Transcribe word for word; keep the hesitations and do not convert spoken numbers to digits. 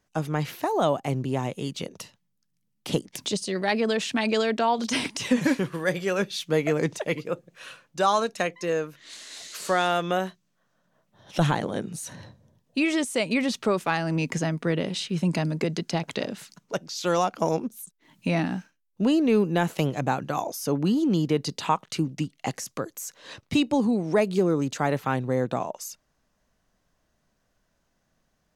of my fellow N B I agent, Kate. Just your regular schmegular doll detective. Regular schmegular tegular doll detective from the Highlands. You're just saying, you're just profiling me because I'm British. You think I'm a good detective. Like Sherlock Holmes? Yeah. We knew nothing about dolls, so we needed to talk to the experts, people who regularly try to find rare dolls.